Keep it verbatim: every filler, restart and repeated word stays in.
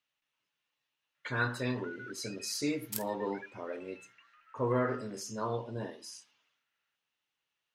Cantengue is a massive mobile pyramid covered in snow and ice.